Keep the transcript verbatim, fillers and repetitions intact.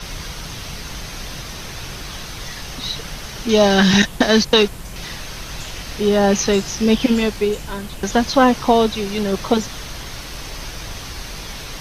Yeah, so it's, yeah, so it's making me a bit anxious. That's why I called you, you know, because